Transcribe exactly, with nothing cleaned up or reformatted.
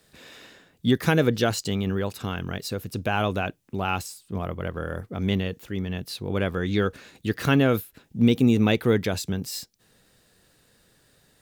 you're kind of adjusting in real time, right? So if it's a battle that lasts whatever, a minute, three minutes, or whatever, you're you're kind of making these micro adjustments